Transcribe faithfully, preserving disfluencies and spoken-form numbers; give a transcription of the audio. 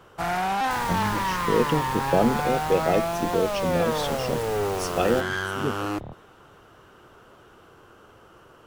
Später gewann er bereits die Deutsche Meisterschaft zweier Vierer.